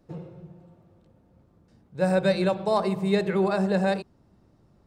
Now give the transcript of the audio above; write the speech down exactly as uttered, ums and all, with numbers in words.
ذهب إلى الطائف يدعو أهلها